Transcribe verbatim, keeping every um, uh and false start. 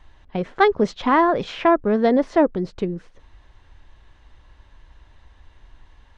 A thankless child is sharper than a serpent's tooth.